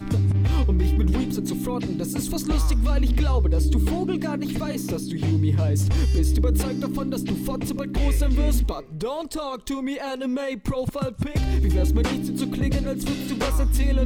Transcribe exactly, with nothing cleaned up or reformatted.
um mich mit Weepset zu fronten. Das ist fast lustig, weil ich glaube, dass du Vogel gar nicht weißt, dass du Yumi heißt. Bist überzeugt davon, dass du Fotze bald groß sein wirst. But don't talk to me, Anime Profile Pic. Wie wär's mal nicht so zu klingen, als würdest du was erzählen?